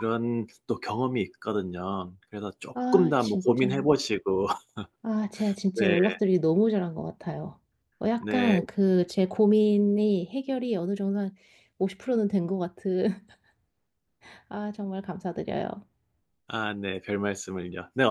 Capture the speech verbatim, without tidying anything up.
그런 또 경험이 있거든요. 그래서 쪼끔 아 더 한번 고민해 진짜. 보시고 아 제가 진짜 네. 연락드리기 너무 잘한 것 같아요. 어 네. 약간 그 제 고민이 해결이 어느 정도 한 오십 프로는 된 것 같은 아 정말 감사드려요. 아 네. 별말씀을요. 네